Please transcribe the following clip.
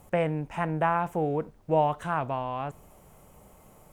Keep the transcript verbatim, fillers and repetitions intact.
เป็นแพนด้าฟู้ดวอล์คค่ะบอส